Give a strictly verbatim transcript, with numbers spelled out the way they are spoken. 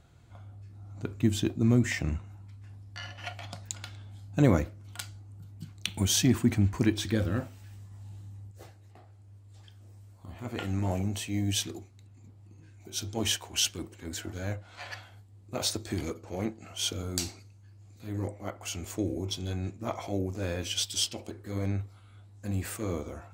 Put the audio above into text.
that gives it the motion. Anyway, we'll see if we can put it together. I have it in mind to use little bits of bicycle spoke to go through there. That's the pivot point, so they rock backwards and forwards, and then that hole there is just to stop it going any further.